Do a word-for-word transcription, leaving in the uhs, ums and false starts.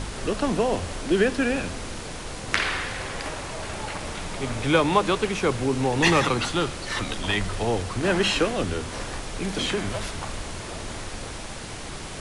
Låt han vara. Du vet hur det är. Glöm att jag tycker köra bål med honom när jag tagit slut. Lägg av. Kom igen, vi kör nu. Inte tjuv.